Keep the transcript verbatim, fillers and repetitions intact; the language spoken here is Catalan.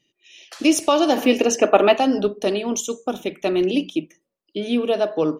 Disposa de filtres que permeten d'obtenir un suc perfectament líquid, lliure de polpa.